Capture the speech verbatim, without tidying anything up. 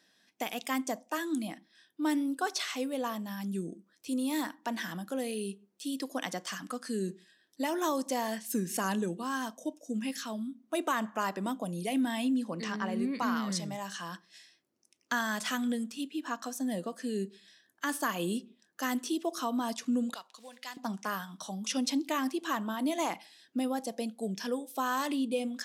แต่ไอ้การจัดตั้งเนี่ยมันก็ใช้เวลานานอยู่ทีเนี้ยปัญหามันก็เลยที่ทุกคนอาจจะถามก็คือแล้วเราจะสื่อสารหรือว่าควบคุมให้เขาไม่บานปลายไปมากกว่านี้ได้ไหมมีหนทางอะไรหรือเปล่าใช่ไหมล่ะคะอ่าทางนึงที่พี่พักเขาเสนอก็คืออาศัยการที่พวกเขามาชุมนุมกับกระบวนการต่างๆของชนชั้นกลางที่ผ่านมาเนี่ยแหละไม่ว่าจะเป็นกลุ่มทะลุฟ้ารีเดม